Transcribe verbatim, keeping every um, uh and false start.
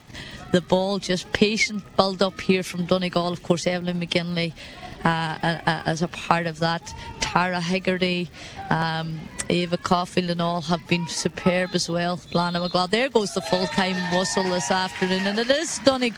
The ball just patient build up here from Donegal. Of course, Evelyn McGinley uh, uh, as a part of that. Tara Higgerty, um, Ava Caulfield and all have been superb as well. Lana McLeod. There goes the full-time whistle this afternoon, and it is Donegal